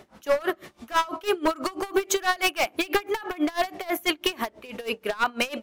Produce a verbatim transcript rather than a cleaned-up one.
चोर गांव के मुर्गों को भी चुरा ले गए। ये घटना भंडारा तहसील के हत्तीडोई ग्राम में